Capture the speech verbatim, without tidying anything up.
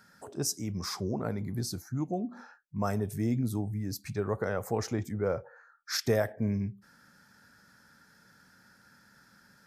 ist eben schon eine gewisse Führung, meinetwegen, so wie es Peter Drucker ja vorschlägt, über Stärken,